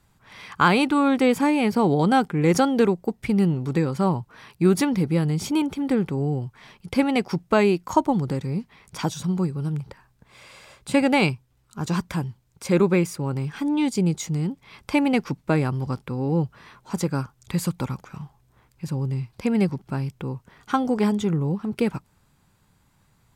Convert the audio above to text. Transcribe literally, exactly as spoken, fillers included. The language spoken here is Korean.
아이돌들 사이에서 워낙 레전드로 꼽히는 무대여서 요즘 데뷔하는 신인 팀들도 태민의 굿바이 커버 무대를 자주 선보이곤 합니다. 최근에 아주 핫한 제로베이스원의 한유진이 추는 태민의 굿바이 안무가 또 화제가 됐었더라고요. 그래서 오늘 태민의 굿바이 또 한 곡의 한 줄로 함께 봐.